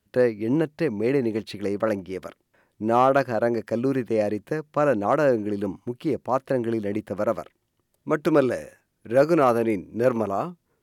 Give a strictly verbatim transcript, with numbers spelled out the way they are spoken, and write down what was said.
எண்ணற்ற மேடை நிகழ்ச்சிகளை வழங்கியவர். நாடக அரங்க கல்லூரி தயாரித்த பல நாடகங்களிலும் முக்கிய பாத்திரங்களில் நடித்தவர் அவர். மட்டுமல்ல, ரகுநாதனின் நிர்மலா,